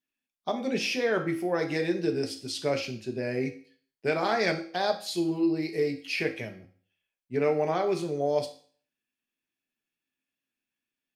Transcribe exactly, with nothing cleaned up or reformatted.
I'm going to share before I get into this discussion today that I am absolutely a chicken. You know, when I was in law